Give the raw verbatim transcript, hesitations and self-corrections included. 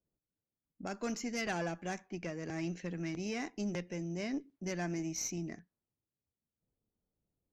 Va considerar la pràctica de la infermeria independent de la medicina.